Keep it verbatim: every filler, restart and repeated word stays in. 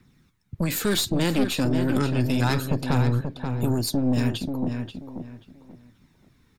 We first met each other under the Eiffel Tower. It was magical.